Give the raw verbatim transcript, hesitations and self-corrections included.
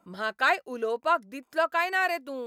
म्हाकाय उलोवपाक दितलो काय ना रे तूं?